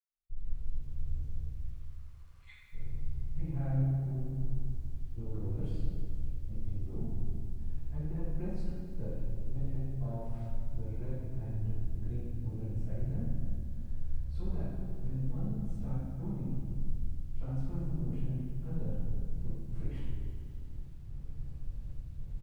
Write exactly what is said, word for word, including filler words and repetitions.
We have two, two rollers in blue, and they are placed together with help of the red and green roller inside them, so that when one starts moving, transfers the motion to the other through friction.